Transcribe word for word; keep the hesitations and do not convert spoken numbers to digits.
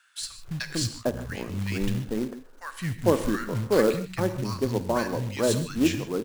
some excellent green paint, or if you prefer, but I can give a bottle of red usually.